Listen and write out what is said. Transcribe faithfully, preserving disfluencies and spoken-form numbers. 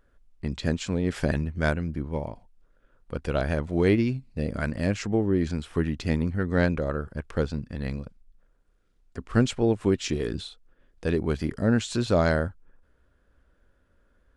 intentionally offend Madame Duval, but that I have weighty, nay, unanswerable reasons for detaining her granddaughter at present in England, the principal of which is, that it was the earnest desire